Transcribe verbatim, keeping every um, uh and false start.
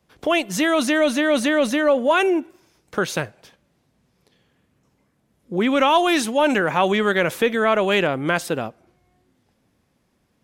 zero point zero zero zero zero zero one percent. We would always wonder how we were going to figure out a way to mess it up.